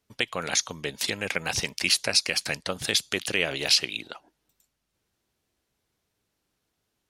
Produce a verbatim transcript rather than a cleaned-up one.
Rompe con las convenciones renacentistas que hasta entonces Petre había seguido.